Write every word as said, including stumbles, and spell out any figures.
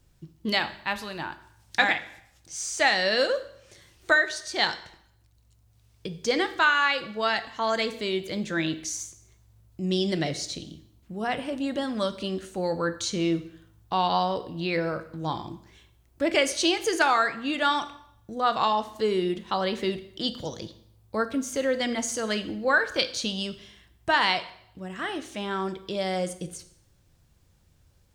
No, absolutely not. Okay. Right. So, first tip. Identify what holiday foods and drinks mean the most to you. What have you been looking forward to all year long? Because chances are you don't love all food, holiday food, equally or consider them necessarily worth it to you. But what I have found is it's